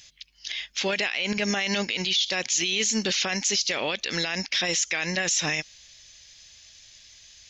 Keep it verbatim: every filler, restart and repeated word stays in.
Vor der Eingemeindung in die Stadt Seesen befand sich der Ort im Landkreis Gandersheim.